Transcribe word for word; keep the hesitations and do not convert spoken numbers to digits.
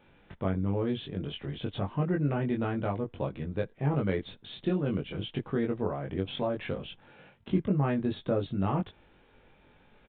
by Noise Industries. It's a one hundred ninety-nine dollars plugin that animates still images to create a variety of slideshows. Keep in mind this does not